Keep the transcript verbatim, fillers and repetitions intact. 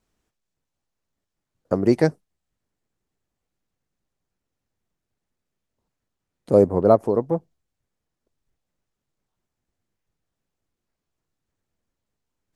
امريكا. طيب هو بيلعب في اوروبا؟